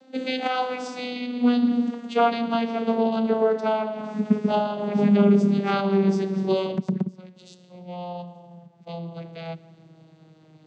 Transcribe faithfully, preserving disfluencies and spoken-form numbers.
I see when Johnny might have a little underwear time. I notice the alleys and clubs. I just go on, like that.